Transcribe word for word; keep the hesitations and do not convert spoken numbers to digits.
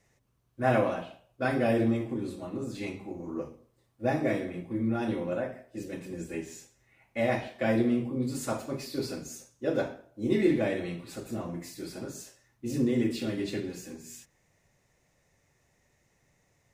Merhabalar, ben gayrimenkul uzmanınız Cenk Uğurlu. Ven Gayrimenkul Ümraniye olarak hizmetinizdeyiz. Eğer gayrimenkulünüzü satmak istiyorsanız ya da yeni bir gayrimenkul satın almak istiyorsanız bizimle iletişime geçebilirsiniz.